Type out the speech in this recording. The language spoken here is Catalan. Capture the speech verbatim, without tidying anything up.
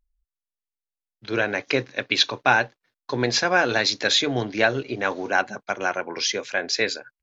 Durant aquest episcopat començava l'agitació mundial inaugurada per la Revolució Francesa.